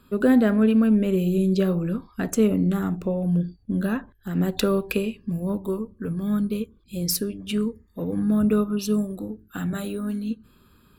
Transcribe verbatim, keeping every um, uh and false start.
Uganda mulimu emmere ey'enjawulo ate yonna mpoomu nga amatooke, muwogo, lumonde, ensujju, obummonde obuzungu, amayuuni.